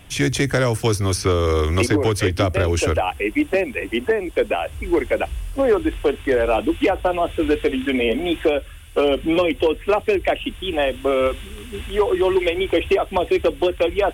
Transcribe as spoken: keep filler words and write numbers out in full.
Și cei care au fost nu o, să, n-o să-i poți uita prea ușor. Da, evident, evident că da, sigur că da. Nu e o despărțire, Radu. Piața noastră de televiziune e mică, noi toți, la fel ca și tine, e o, e o lume mică, știi, acum cred că bătălia